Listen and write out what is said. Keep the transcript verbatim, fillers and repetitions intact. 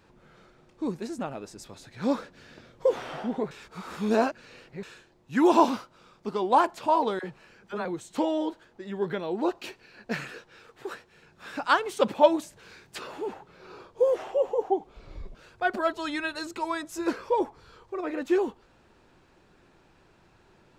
Ooh, this is not how this is supposed to go. That, you all look a lot taller than I was told that you were gonna look. I'm supposed to. My parental unit is going to. What am I gonna do?